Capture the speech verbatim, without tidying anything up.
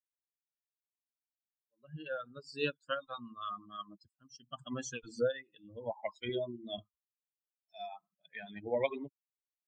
والله الناس ديت فعلا ما, ما تفهمش دماغها ماشية ازاي، اللي هو حرفيا آه، يعني هو راجل